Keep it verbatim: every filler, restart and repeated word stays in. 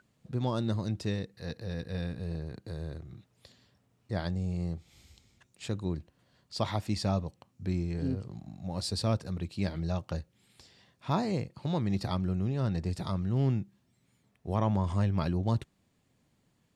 بما أنه أنت آآ آآ آآ يعني شو أقول صحفي سابق بمؤسسات أمريكية عملاقة، هاي هم من يتعاملون ويانا دي يتعاملون ورا ما هاي المعلومات